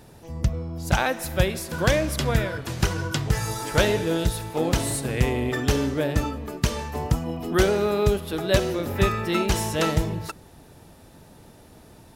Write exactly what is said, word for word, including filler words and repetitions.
Side space, grand square, trailers for sale and rent, roofs are left for fifty cents.